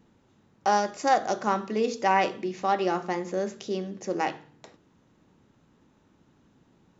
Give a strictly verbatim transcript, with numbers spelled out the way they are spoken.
a third accomplice died before the offenders came to light